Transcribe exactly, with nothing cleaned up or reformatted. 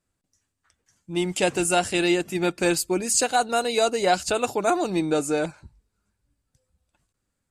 نیمکت ذخیره تیم پرسپولیس چقدر منو یاد یخچال خونمون میندازه.